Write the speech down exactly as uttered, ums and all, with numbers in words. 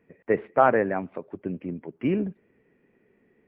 testare le-am făcut în timp util.